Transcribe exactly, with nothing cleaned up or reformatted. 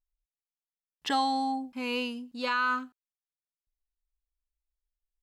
周黑鸭，